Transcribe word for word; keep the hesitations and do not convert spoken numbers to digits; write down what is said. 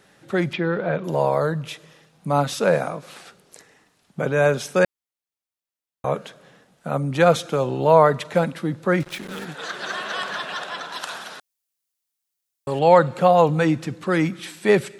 preacher at large myself. But as things out, I'm just a large country preacher. The Lord called me to preach fifty